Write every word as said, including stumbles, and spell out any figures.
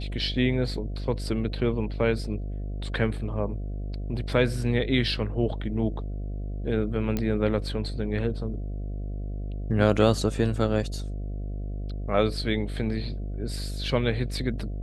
gestiegen ist und trotzdem mit höheren Preisen zu kämpfen haben. Und die Preise sind ja eh schon hoch genug, äh, wenn man die in Relation zu den Gehältern. Ja, du hast auf jeden Fall recht. Also deswegen finde ich, ist schon eine hitzige